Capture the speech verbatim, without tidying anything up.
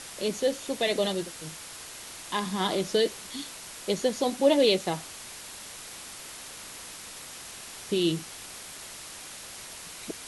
Eso es súper económico. Ajá, eso es, eso son puras bellezas. Sí.